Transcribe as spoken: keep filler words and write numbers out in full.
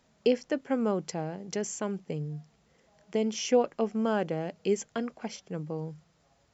If the promoter does something, then short of murder is unquestionable.